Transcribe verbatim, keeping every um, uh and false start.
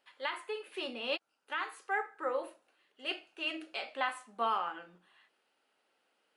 Lasting finish, transfer proof lip tint plus balm.